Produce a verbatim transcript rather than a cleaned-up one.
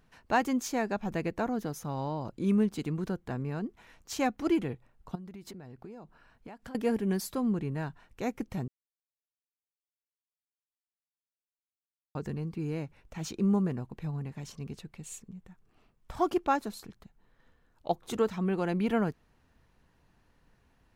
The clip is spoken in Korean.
빠진 치아가 바닥에 떨어져서 이물질이 묻었다면 치아 뿌리를 건드리지 말고요. 약하게 흐르는 수돗물이나 깨끗한 걷어낸 뒤에 다시 잇몸에 넣고 병원에 가시는 게 좋겠습니다. 턱이 빠졌을 때 억지로 다물거나 밀어넣지